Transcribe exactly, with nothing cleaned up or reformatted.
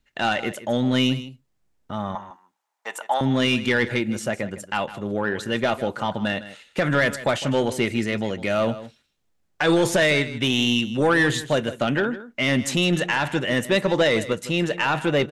Uh, it's only um, it's only Gary Payton the second that's out for the Warriors, so they've got a full complement. Kevin Durant's questionable. We'll see if he's able to go. I will say the Warriors just played the Thunder, and teams after the, and it's been a couple days, but teams after they